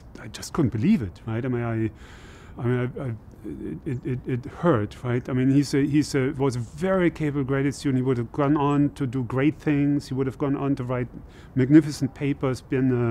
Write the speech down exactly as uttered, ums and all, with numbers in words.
I just couldn't believe it, right? I mean, I, I mean, I, I, it, it, it hurt, right? I mean, he's a, he's a, was a very capable graduate student. He would have gone on to do great things. He would have gone on to write magnificent papers, been a